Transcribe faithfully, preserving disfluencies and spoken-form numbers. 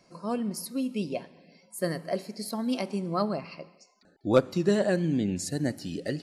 ستوكهولم السويدية سنة ألف وتسعمائة وواحد. وابتداء من سنة ألف